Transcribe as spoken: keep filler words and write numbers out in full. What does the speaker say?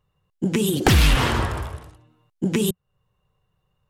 Beat. Beat.